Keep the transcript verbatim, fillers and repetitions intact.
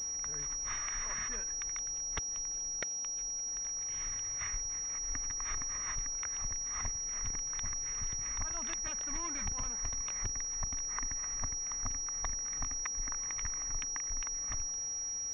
Sorry. Oh shit. I don't think that's the wounded one.